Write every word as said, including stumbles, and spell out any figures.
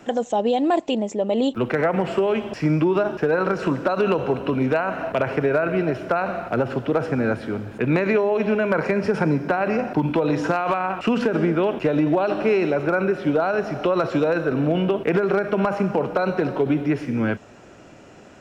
Fabián Martínez Lomelí. Lo que hagamos hoy, sin duda, será el resultado y la oportunidad para generar bienestar a las futuras generaciones. En medio hoy de una emergencia sanitaria, puntualizaba su servidor que al igual que las grandes ciudades y todas las ciudades del mundo, era el reto más importante el COVID diecinueve.